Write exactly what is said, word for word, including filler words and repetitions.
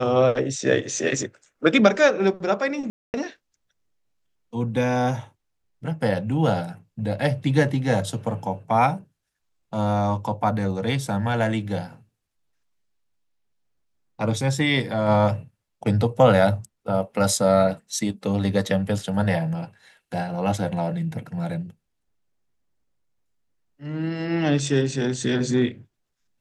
Oh, isi, isi, isi. Berarti Barca udah berapa ini? Udah berapa ya? Dua. Udah, eh, tiga, tiga. Super Copa, eh, Copa del Rey, sama La Liga. Harusnya sih eh, quintuple ya, eh, plus eh, si itu Liga Champions. Cuman ya nggak nggak lolos kan lawan Inter kemarin. Hmm, isi, isi, isi, isi.